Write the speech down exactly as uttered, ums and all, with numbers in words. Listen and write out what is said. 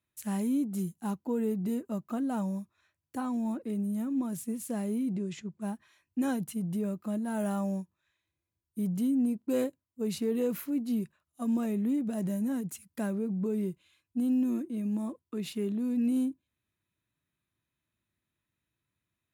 Saheed Akorede, ọ̀kan láwọn táwọn ènìyàn mọ̀ sí Saheed Òṣùpá náà ti di ọ̀kan lára wọn. Ìdí ni pé òṣèré fújì ọmọ ìlú Ìbàdàn náà ti kàwé gboyè nínú ìmọ̀ òṣèlú ní